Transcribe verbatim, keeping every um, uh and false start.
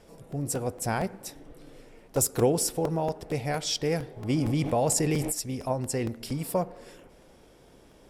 unserer Zeit. Das Grossformat beherrscht er, wie, wie Baselitz, wie Anselm Kiefer.